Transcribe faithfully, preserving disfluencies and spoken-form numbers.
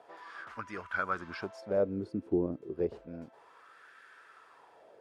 und die auch teilweise geschützt werden müssen vor rechten